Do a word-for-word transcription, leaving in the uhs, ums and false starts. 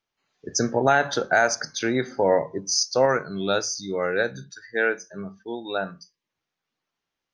It's impolite to ask a tree for its story unless you are ready to hear it in full length.